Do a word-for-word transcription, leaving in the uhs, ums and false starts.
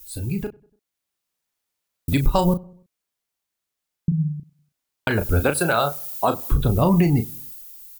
సంగీతం దిభావం వాళ్ళ ప్రదర్శన అద్భుతంగా ఉండింది.